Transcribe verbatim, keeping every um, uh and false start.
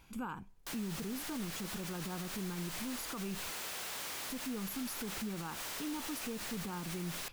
dva. I u Brisbaneu će prevladavati manji pljuskovi, četrdeset osam stupnjeva i na posljedku Darwin